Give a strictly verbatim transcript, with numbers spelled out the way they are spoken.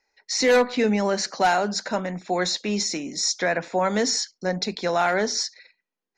Cirrocumulus clouds come in four species: stratiformis, lenticularis,